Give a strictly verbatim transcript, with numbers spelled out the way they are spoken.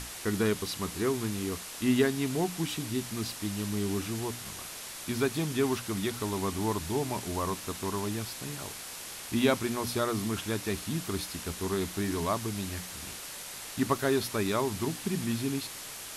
когда я посмотрел на нее, и я не мог усидеть на спине моего животного. И затем девушка въехала во двор дома, у ворот которого я стоял. И я принялся размышлять о хитрости, которая привела бы меня к ней. И пока я стоял, вдруг приблизились